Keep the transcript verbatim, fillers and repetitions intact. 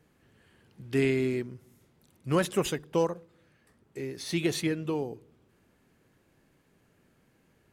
de nuestro sector eh, sigue siendo